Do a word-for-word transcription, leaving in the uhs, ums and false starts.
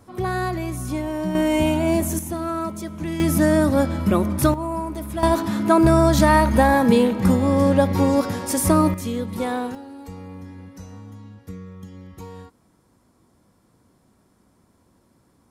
Plein les yeux et se sentir plus heureux. Plantons des fleurs dans nos jardins, mille couleurs pour se sentir bien.